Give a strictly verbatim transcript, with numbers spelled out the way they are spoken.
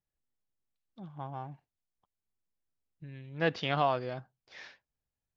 啊，嗯，那挺好的呀。